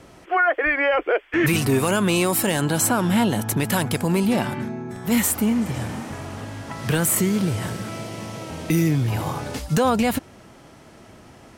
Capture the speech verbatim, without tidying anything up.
Vill du vara med och förändra samhället med tanke på miljön? Västindien, Brasilien, Umeå. Dagliga för-